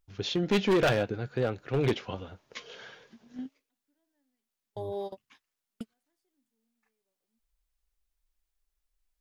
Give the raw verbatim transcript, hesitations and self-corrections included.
뭐 신비주의라 해야 되나? 그냥 그런 게 좋아 난. 음, 그러면은 어